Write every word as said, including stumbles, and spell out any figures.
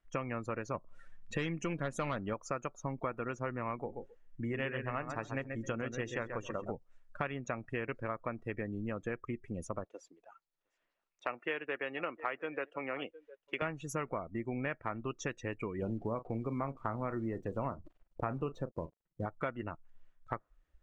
국정연설에서 재임 중 달성한 역사적 성과들을 설명하고 미래를 향한 자신의 비전을 제시할 것이라고 카린 장피에르 백악관 대변인이 어제 브리핑에서 밝혔습니다. 장피에르 대변인은 바이든 대통령이 기간시설과 미국 내 반도체 제조, 연구와 공급망 강화를 위해 제정한 반도체법, 약값이나